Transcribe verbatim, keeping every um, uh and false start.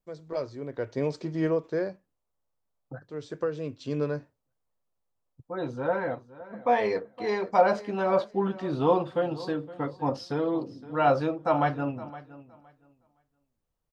Mas o Brasil, né, cara? Tem uns que virou até pra torcer pra Argentina, né? Pois é, rapaz, é porque parece que o negócio politizou, não foi? Não sei o que foi que aconteceu. O Brasil não está mais dando